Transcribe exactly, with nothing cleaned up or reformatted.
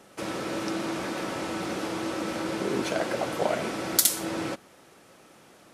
Check up point.